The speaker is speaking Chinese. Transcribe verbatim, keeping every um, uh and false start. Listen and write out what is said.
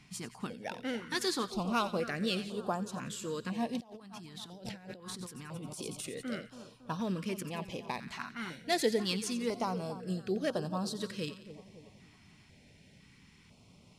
一些困扰。嗯，那这时候同浩回答，你也就是观察说，当他遇到问题的时候，他都是怎么样去解决的，嗯、然后我们可以怎么样陪伴他。嗯，那随着年纪越大呢，你读绘本的方式就可以